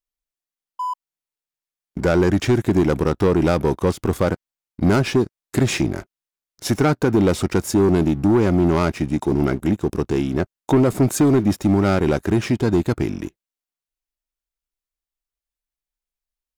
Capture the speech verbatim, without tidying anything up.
Dalle ricerche dei laboratori Labo Cosprofar nasce Crescina. Si tratta dell'associazione di due amminoacidi con una glicoproteina con la funzione di stimolare la crescita dei capelli.